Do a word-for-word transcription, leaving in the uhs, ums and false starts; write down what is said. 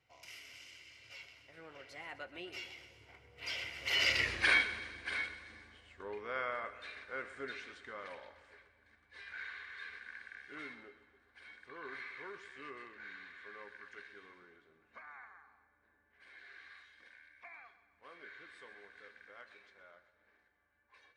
Everyone would zab but me. Let's throw that and finish this guy off. In third person for no particular reason. Finally hit someone with that back attack.